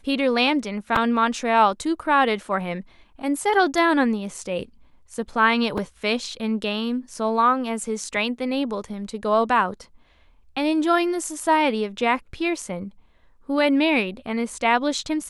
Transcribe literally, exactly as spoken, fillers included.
Peter Lambton found Montreal too crowded for him and settled down on the estate, supplying it with fish and game so long as his strength enabled him to go about, and enjoying the society of Jack Pearson, who had married and established himself